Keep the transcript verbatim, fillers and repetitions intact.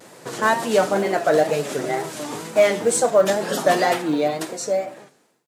Happy ako na napalagay ko na. And gusto ko na nakita lagi yan kasi